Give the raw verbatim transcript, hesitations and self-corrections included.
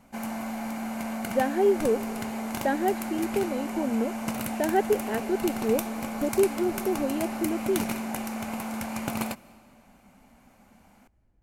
যাহাই হোক, তাহার শিল্প নৈপুণ্য তাহাতে এতটুকু ক্ষতিগ্রস্ত হইয়াছিল কি?